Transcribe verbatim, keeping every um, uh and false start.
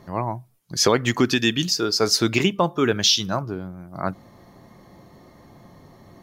Et voilà. Hein. C'est vrai que du côté des Bills, ça se grippe un peu la machine. Hein, de...